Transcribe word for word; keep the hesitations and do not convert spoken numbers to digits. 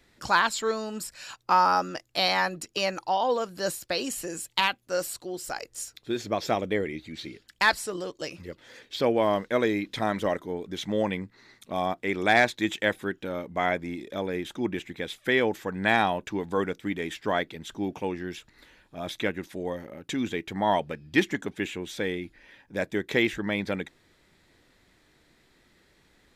classrooms, um, and in all of the spaces at the school sites. So this is about solidarity as you see it. Absolutely. Yep. So um, L A Times article this morning, uh, a last-ditch effort uh, by the L A School District has failed for now to avert a three-day strike and school closures uh, scheduled for uh, Tuesday, tomorrow. But district officials say that their case remains under